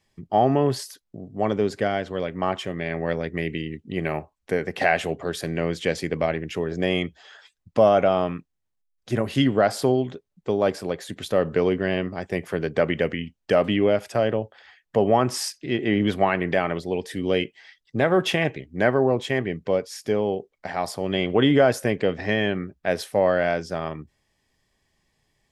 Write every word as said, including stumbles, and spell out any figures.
almost one of those guys where like Macho Man, where like maybe, you know, the, the casual person knows Jesse the Body Venture's name. But, um, you know, he wrestled the likes of like superstar Billy Graham, I think, for the W W F title. But once it, it, he was winding down, it was a little too late. Never champion, never world champion, but still a household name. What do you guys think of him as far as, um,